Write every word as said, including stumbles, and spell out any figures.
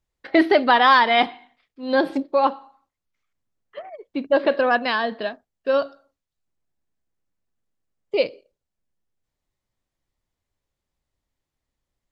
Questo è barare, non si può. Ti tocca trovarne altra. Tu? Sì.